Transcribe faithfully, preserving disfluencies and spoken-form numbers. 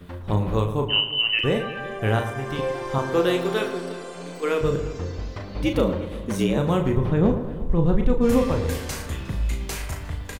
সংঘৰ্ষে ৰাজনীতি সাম্প্ৰদায়িকতাৰ সৈতে কৰাৰ বাবে যিয়ে আমাৰ ব্যৱসায়ক প্ৰভাৱিত কৰিব পাৰে।